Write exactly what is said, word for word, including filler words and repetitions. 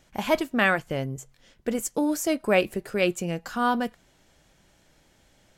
ahead of marathons, but it's also great for creating a calmer